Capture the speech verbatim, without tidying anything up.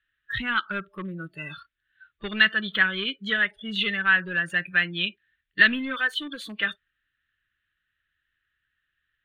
Créer un hub communautaire. Pour Nathalie Carrier, directrice générale de la Z A C Vanier, l'amélioration de son quartier